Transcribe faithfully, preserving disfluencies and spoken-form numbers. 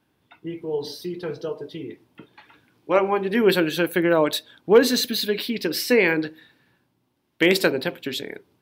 equals C times delta T. What I wanted to do is I just figured out what is the specific heat of sand based on the temperature sand.